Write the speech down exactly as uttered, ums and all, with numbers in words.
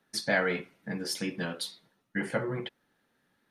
Sperry in the Sleep Notes, referring to